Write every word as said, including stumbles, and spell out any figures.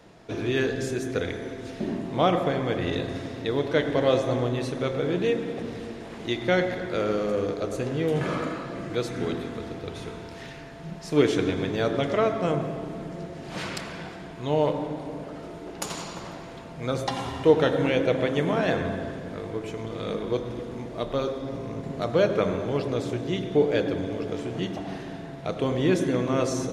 Две сестры, Марфа и Мария. И вот как по-разному они себя повели, и как э, оценил Господь вот это все. Слышали мы неоднократно, но то, как мы это понимаем, в общем, вот об, об этом можно судить, по этому можно судить, о том, есть ли у нас